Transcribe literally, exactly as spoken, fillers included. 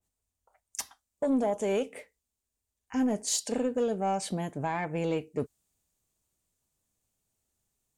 Omdat ik aan het struggelen was met waar wil ik de